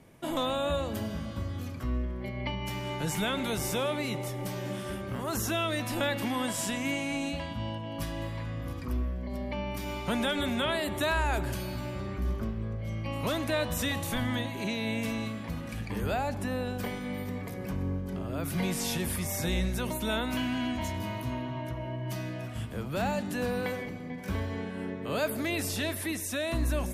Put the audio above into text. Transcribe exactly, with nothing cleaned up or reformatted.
Das Land, was so weit, was so weit weg muss sein. Und dann ein neuer Tag und der Zeit für mich. Ich warte auf mein Schiff, ich Sehnsuchtsland. Ich warte auf mein Schiff, ich Sehnsuchtsland.